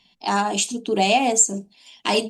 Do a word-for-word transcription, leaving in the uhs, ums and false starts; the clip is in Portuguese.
A estrutura é essa. Aí